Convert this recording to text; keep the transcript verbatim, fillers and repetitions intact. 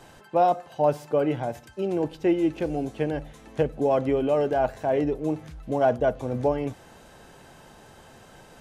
و پاسکاری هست. این نکته ایه که ممکنه پپ گواردیولا رو در خرید اون مردد کنه. با این